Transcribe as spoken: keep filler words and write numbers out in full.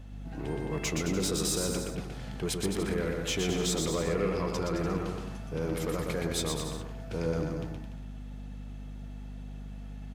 Oh, tremendous, as I said. There was people here cheering us on the way out of the hotel, you know, um, for that game, so... Um,